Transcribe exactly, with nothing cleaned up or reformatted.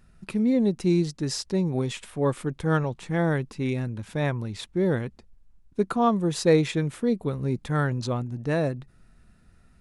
Communities distinguished for fraternal charity and the family spirit, the conversation frequently turns on the dead.